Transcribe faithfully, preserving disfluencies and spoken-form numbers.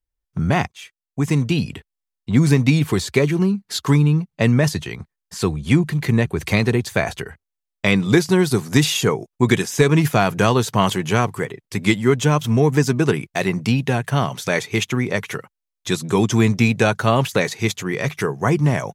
Match with Indeed. Use Indeed for scheduling, screening, and messaging so you can connect with candidates faster. And listeners of this show will get a seventy-five dollars sponsored job credit to get your jobs more visibility at Indeed.com slash History Extra. Just go to Indeed.com slash History Extra right now